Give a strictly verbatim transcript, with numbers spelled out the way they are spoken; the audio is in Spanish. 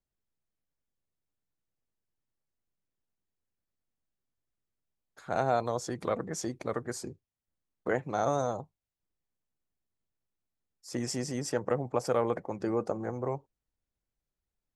Ah, no, sí, claro que sí, claro que sí. Pues nada, sí, sí, sí, siempre es un placer hablar contigo también, bro.